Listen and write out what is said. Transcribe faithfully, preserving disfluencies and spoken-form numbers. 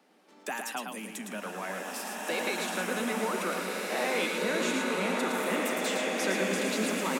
That's how they do better wireless. They page better than your wardrobe. Hey, Parachute Pants are vintage. Certain restrictions apply.